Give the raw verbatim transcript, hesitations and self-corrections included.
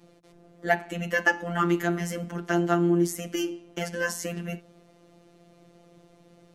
L'activitat econòmica més important del municipi és la silvicultura.